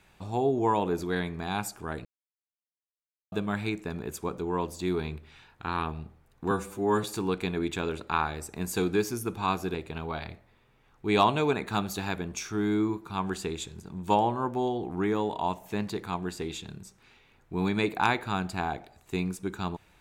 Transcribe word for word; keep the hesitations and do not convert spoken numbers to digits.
The whole world is wearing masks right now. Love them or hate them, it's what the world's doing. Um, we're forced to look into each other's eyes. And so this is the positive taken away. We all know when it comes to having true conversations, vulnerable, real, authentic conversations, when we make eye contact, things become